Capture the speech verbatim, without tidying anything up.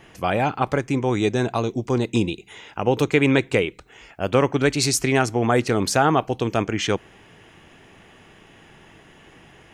dvaja a predtým bol jeden, ale úplne iný. A bol to Kevin McCabe. Do roku dvetisíctrinásť bol majiteľom sám a potom tam prišiel